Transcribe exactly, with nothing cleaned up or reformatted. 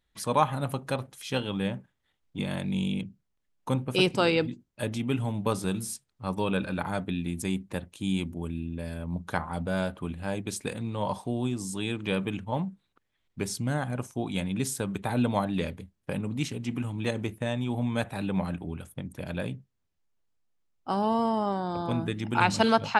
بصراحة أنا فكرت في شغلة، يعني كنت ايه بفكر طيب؟ أجي- أجيب لهم بازلز، هذول الألعاب اللي زي التركيب والمكعبات والهاي، بس لأنه أخوي الصغير جاب لهم، بس ما عرفوا يعني لسه بتعلموا على اللعبة، فإنه بديش أجيب لهم لعبة ثانية وهم ما تعلموا على الأولى، فهمت علي؟ فكنت اه، أجيب لهم عشان ما أشياء.